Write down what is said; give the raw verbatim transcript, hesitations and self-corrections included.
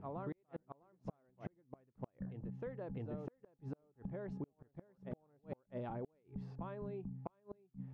alarm alarm siren triggered by the player. In the third episode, in the third episode, prepare we'll prepare spawners for A I waves. Finally, finally,